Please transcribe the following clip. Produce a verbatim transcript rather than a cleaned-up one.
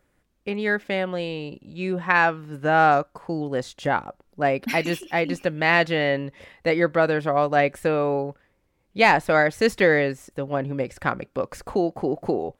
in your family, you have the coolest job. Like, I just, I just imagine that your brothers are all like, so yeah, so our sister is the one who makes comic books. Cool, cool, cool.